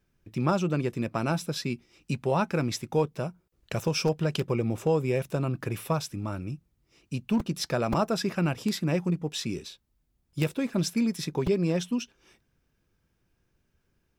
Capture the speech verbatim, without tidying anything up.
ετοιμάζονταν για την Επανάσταση υπό άκρα μυστικότητα, καθώς όπλα και πολεμοφόδια έφταναν κρυφά στη Μάνη, οι Τούρκοι της Καλαμάτας είχαν αρχίσει να έχουν υποψίες. Γι' αυτό είχαν στείλει τις οικογένειές τους